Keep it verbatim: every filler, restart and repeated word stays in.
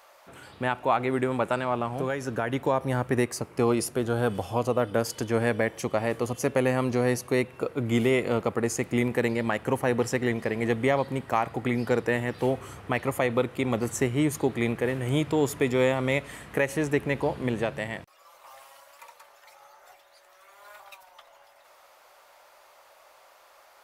मैं आपको आगे वीडियो में बताने वाला हूँ। तो गाइस गाड़ी को आप यहाँ पे देख सकते हो, इस पे जो है बहुत ज़्यादा डस्ट जो है बैठ चुका है। तो सबसे पहले हम जो है इसको एक गीले कपड़े से क्लीन करेंगे, माइक्रोफाइबर से क्लीन करेंगे। जब भी आप अपनी कार को क्लीन करते हैं तो माइक्रोफाइबर की मदद से ही उसको क्लीन करें, नहीं तो उस पर जो है हमें क्रैशेस देखने को मिल जाते हैं।